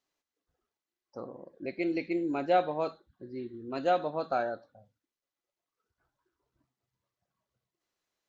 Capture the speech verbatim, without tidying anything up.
तो लेकिन लेकिन मजा बहुत, जी जी, मजा बहुत आया था।